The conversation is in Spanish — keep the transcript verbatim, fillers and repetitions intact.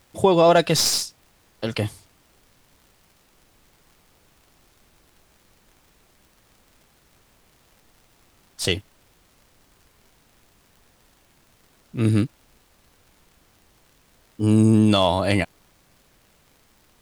juego ahora que es... ¿El qué? Sí. Ujú. No, en